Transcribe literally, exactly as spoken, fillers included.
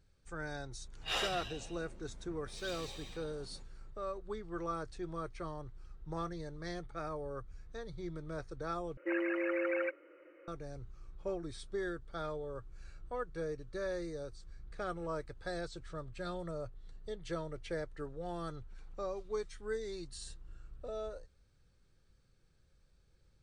Friends, God has left us to ourselves because uh, we rely too much on money and manpower and human methodology and Holy Spirit power. Our day to day, it's kind of like a passage from Jonah in Jonah chapter one, uh, which reads, uh,